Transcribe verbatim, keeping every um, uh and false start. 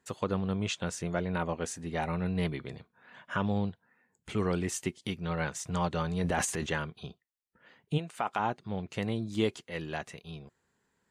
خودمون رو میشناسیم ولی نواقص دیگران رو نمیبینیم. همون pluralistic ignorance، نادانی دست جمعی. این فقط ممکنه یک علت این